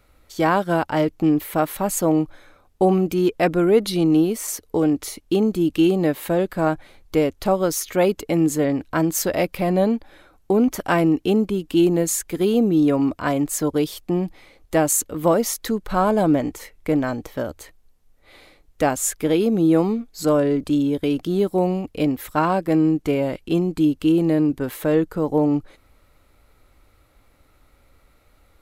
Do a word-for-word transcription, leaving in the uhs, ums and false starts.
Jahre alten Verfassung um die Aborigines und indigene Völker der Torres-Strait-Inseln anzuerkennen und ein indigenes Gremium einzurichten, das Voice to Parliament genannt wird. Das Gremium soll die Regierung in Fragen der indigenen Bevölkerung